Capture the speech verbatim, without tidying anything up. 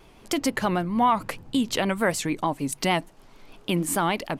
to come and mark each anniversary of his death. Inside a